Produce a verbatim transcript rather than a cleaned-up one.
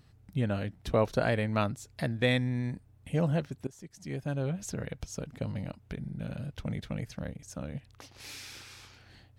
you know, twelve to eighteen months. And then he'll have the sixtieth anniversary episode coming up in uh, twenty twenty-three. So